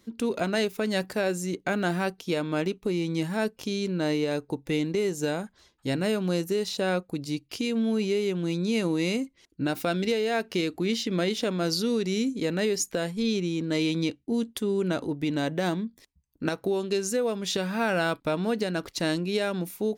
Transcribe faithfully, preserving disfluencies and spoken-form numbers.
Mtu anayefanya kazi ana haki ya malipo yenye haki na ya kupendeza yanayomwezesha kujikimu yeye mwenyewe na familia yake, kuishi maisha mazuri yanayostahili na yenye utu na ubinadamu, na kuongezewa mshahara pamoja na kuchangia mfuko